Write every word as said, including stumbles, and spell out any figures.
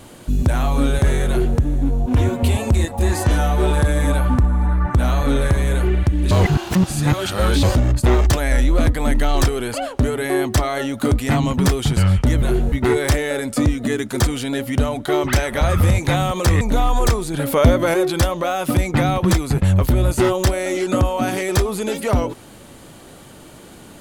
Now or later, you can get this now or later. Now or later. Oh, stop playing, you acting like I don't do this. Build an empire, you cookie, I'ma be Lucius. Give it, be good head until you get a contusion. If you don't come back, I think I'ma lose, think I'ma lose it. If I ever had your number, I think I will use it. I'm feeling some way, you know I hate losing if you're